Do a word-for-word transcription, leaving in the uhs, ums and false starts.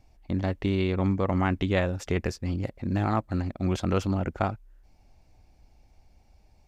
இல்லாட்டி ரொம்ப ரொமான்டிக்காக ஏதாவது ஸ்டேட்டஸ் வைங்க, என்ன வேணால் பண்ணுங்கள். உங்களுக்கு சந்தோஷமாக இருக்கா?